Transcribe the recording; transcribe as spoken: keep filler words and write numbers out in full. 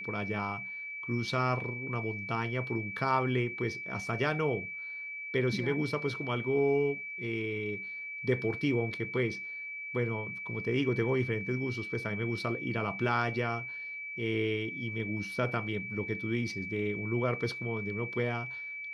por allá cruzar una montaña por un cable, pues hasta allá no, pero sí me Ya. gusta pues como algo eh, deportivo, aunque pues, bueno, como te digo, tengo diferentes gustos, pues también me gusta ir a la playa eh, y me gusta también lo que tú dices, de un lugar pues como donde uno pueda